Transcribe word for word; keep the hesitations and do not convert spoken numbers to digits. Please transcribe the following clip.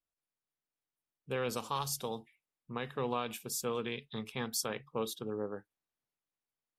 There is a hostel, micro-lodge facility and campsite close to the river.